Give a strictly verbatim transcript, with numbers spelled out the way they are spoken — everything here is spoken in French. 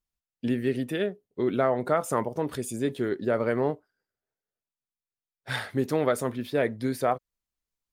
Les vérités, heu, là encore, c'est important de préciser qu'il y a vraiment mettons, on va simplifier avec deux sortes.